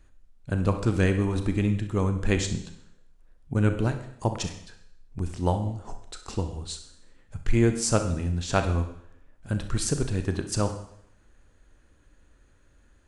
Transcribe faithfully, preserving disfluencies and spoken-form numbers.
and Doctor Weber was beginning to grow impatient when a black object with long hooked claws appeared suddenly in the shadow and precipitated itself